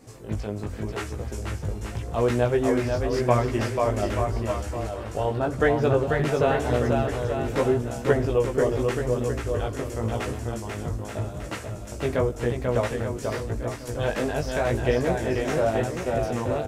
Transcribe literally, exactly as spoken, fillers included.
in terms of food. I would never use Sparky. While that brings a little brings a little probably brings a little brings a little. I prefer mine. I think I would think I would think I would. Uh, in S K I Gaming, it's uh, it's an O L E D.